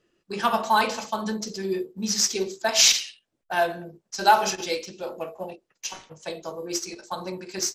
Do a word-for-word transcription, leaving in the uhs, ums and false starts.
We have applied for funding to do mesoscale fish, um, so that was rejected, but we're going to try and find other ways to get the funding, because